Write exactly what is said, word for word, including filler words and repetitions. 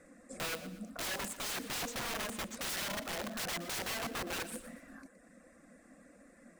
So I was confronted as a child by her mother, who was